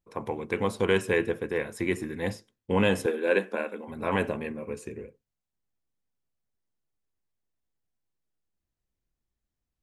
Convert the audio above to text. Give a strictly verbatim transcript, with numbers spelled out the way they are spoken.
Tampoco, tengo solo ese de T F T, así que si tenés una de celulares para recomendarme también me sirve.